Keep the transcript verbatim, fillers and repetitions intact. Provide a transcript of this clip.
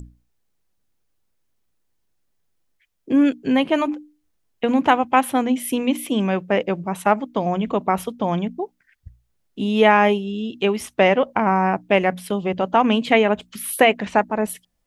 Hum, nem que eu não, eu não tava passando em cima e cima. Eu, pe- eu passava o tônico, eu passo o tônico, e aí eu espero a pele absorver totalmente, aí ela, tipo, seca, sabe? Parece.